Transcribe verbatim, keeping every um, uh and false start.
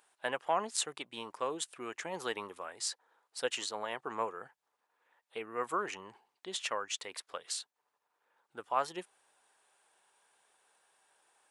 and upon its circuit being closed through a translating device, such as a lamp or motor, a reversion discharge takes place. The positive